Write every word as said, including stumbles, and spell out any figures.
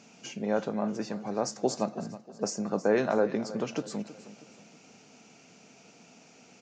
näherte man sich im Palast Russland an, das den Rebellen allerdings Unterstützung